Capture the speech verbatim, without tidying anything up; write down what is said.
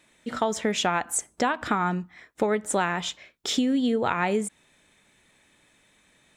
calls her shots dot com forward slash Q U I Z